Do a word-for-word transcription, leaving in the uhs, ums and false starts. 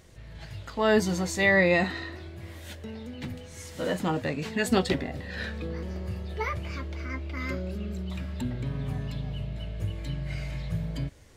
closes this area. But that's not a biggie. That's not too bad.